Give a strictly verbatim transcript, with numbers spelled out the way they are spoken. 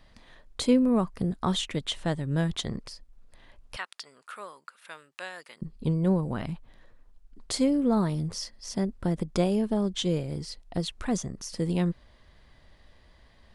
Two Moroccan ostrich feather merchants, Captain Krog from Bergen in Norway, two lions sent by the Dey of Algiers as presents to the Emperor.